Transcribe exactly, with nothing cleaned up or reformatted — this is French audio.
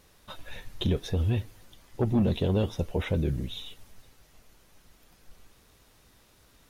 qui l'observait, au bout d'un quart d'heure s'approcha de lui.